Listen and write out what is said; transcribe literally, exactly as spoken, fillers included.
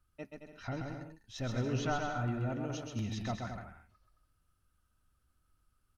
Hank se rehúsa a ayudarlos y escapa.